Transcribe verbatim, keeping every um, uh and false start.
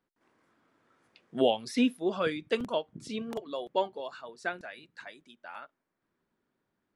黃師傅去汀角尖屋路幫個後生仔睇跌打